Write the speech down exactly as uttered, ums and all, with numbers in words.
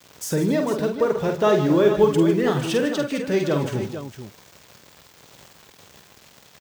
સૈન્ય મથક પર ફરતા યુએફઓ જોઈને આશ્ચર્યચકિત થઈ જાઉં છું.